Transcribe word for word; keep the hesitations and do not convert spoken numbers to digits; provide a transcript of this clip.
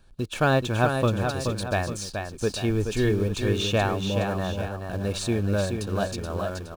They tried to have fun at his expense, but he withdrew into his shell more than ever, and they soon learned to let him alone.